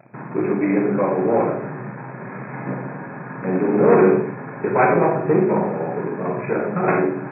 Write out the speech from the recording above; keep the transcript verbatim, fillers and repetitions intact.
which will be in the cup of water. And you'll notice, if I come off the tape off of it, I'll shut time.